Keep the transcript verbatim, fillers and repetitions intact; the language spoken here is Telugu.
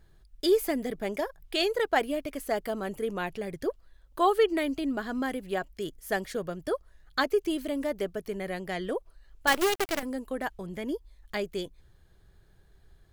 ఈ సందర్భంగా కేంద్ర పర్యాటక శాఖ మంత్రి మాట్లాడుతూ, కోవిడ్ నైంటీన్ మహమ్మారి వ్యాప్తి సంక్షోభంతో అతి తీవ్రంగా దెబ్బతిన్న రంగాల్లో పర్యాటక రంగం కూడా ఉందని, అయితే